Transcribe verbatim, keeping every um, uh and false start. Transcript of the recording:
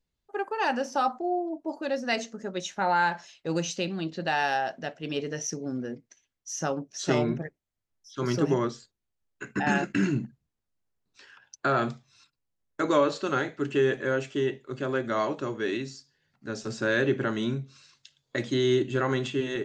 Procurada só por, por curiosidade, porque eu vou te falar, eu gostei muito da, da primeira e da segunda. São, são, Sim, são muito são, boas. ah, Ah, eu gosto, né? Porque eu acho que o que é legal, talvez, dessa série, pra mim, é que geralmente